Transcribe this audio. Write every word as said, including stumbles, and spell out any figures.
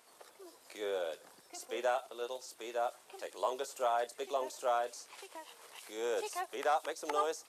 Good. Speed up a little, speed up. Take longer strides, big long strides. Good. Speed up, make some noise.